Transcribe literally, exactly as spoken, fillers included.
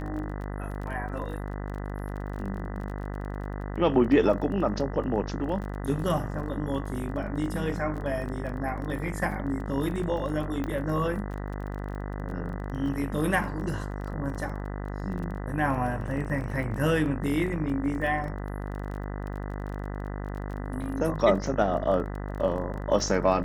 ở ngoài Hà Nội. Ừ. Nhưng mà Bùi Viện là cũng nằm trong quận một chứ đúng không? Đúng rồi, trong quận một thì bạn đi chơi xong về thì đằng nào cũng về khách sạn, thì tối đi bộ ra Bùi Viện thôi. Ừ. Ừ, thì tối nào cũng được, không quan trọng. Ừ. Tối nào mà thấy thành thành thơi một tí thì mình đi ra. Chắc còn sao nào ở ở ở Sài Gòn